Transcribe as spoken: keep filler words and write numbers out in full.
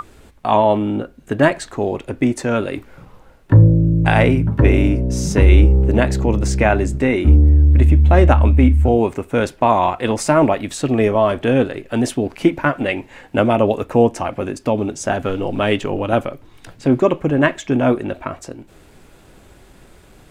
On the next chord, a beat early, A, B, C, the next chord of the scale is D, but if you play that on beat four of the first bar, it'll sound like you've suddenly arrived early, and this will keep happening no matter what the chord type, whether it's dominant seven or major or whatever. So we've got to put an extra note in the pattern.